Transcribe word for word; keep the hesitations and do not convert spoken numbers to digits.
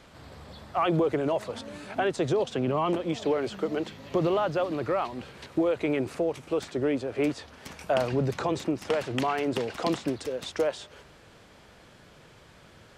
I work in an office, and it's exhausting, you know, I'm not used to wearing this equipment, but the lads out in the ground, working in forty plus degrees of heat, uh, with the constant threat of mines or constant uh, stress,